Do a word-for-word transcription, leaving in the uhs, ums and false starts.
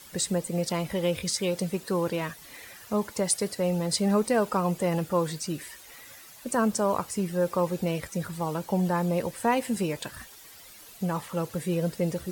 besmettingen zijn geregistreerd in Victoria. Ook testen twee mensen in hotelquarantaine positief. Het aantal actieve covid negentien gevallen komt daarmee op vijfenveertig. In de afgelopen vierentwintig uur